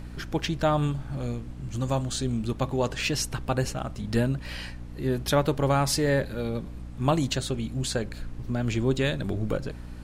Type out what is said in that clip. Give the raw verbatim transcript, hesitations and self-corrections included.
Už počítám, znova musím zopakovat, šestpadesátý den. Třeba to pro vás je malý časový úsek v mém životě, nebo vůbec